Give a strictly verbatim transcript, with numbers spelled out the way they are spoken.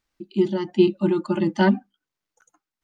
irrati orokorretan?